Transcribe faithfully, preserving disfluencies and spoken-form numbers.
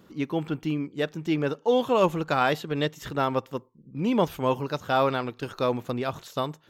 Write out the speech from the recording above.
Je, komt een team, je hebt een team met een ongelofelijke highs. Ze hebben net iets gedaan wat, wat niemand voor mogelijk had gehouden. Namelijk terugkomen van die achterstand.